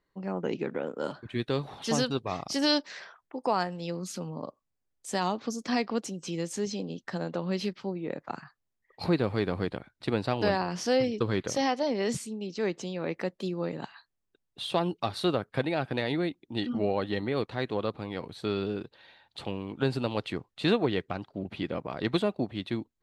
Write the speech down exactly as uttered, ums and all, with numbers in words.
重要的一个人了。我觉得其实算是吧。其实不管你有什么，只要不是太过紧急的事情，你可能都会去赴约吧。会的，会的，会的，基本上我对啊，所以都会的。所以他在你的心里就已经有一个地位了。算啊，是的，肯定啊，肯定啊，因为你嗯我也没有太多的朋友是从认识那么久，其实我也蛮孤僻的吧，也不算孤僻，就